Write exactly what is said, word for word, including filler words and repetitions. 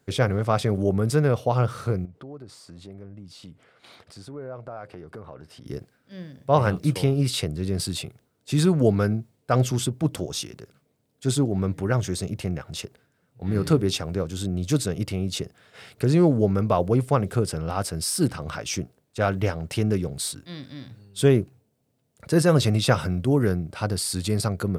现在你会发现，我们真的花了很多的时间跟力气，只是为了让大家可以有更好的体验。嗯，包含一天一潜这件事情，其实我们当初是不妥协的，就是我们不让学生一天两潜，我们有特别强调，就是你就只能一天一潜。可是因为我们把 Wave One 的课程拉成四堂海训加两天的泳池，嗯嗯，所以在这样的前提下，很多人他的时间上根本